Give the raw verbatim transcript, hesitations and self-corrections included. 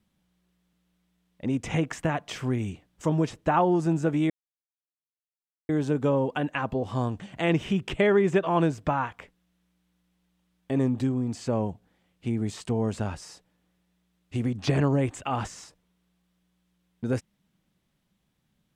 And he takes that tree from which thousands of years ago an apple hung, and he carries it on his back. And in doing so, he restores us. He regenerates us to the